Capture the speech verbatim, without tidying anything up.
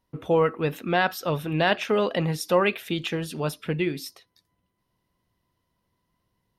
A report with maps of natural and historic features was produced.